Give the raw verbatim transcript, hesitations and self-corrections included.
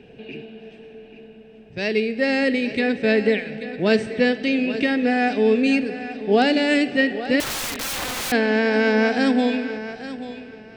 فلذلك فادع واستقم كما أمر ولا تتبع أهواءهم